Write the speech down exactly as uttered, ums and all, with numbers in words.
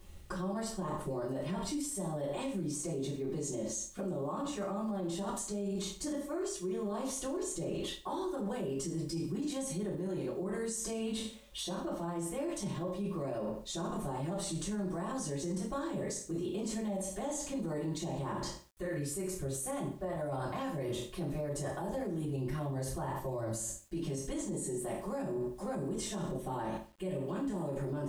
commerce platform that helps you sell at every stage of your business, from the launch your online shop stage to the first real-life store stage, all the way to the did we just hit a million orders stage. Shopify's there to help you grow. Shopify helps you turn browsers into buyers with the internet's best converting checkout. thirty-six percent better on average compared to other leading commerce platforms. Because businesses that grow, grow with Shopify. Get a one dollar per month